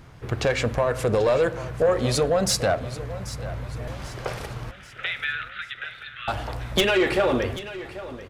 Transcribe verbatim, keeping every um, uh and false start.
protection product for the leather, or use a one-step. You know you're killing me. You know you're killing me.